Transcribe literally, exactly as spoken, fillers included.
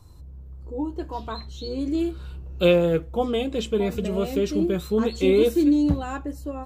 Curta, compartilhe. É, comenta a experiência Comente, de vocês com perfume. Ativa esse... o sininho lá, pessoal.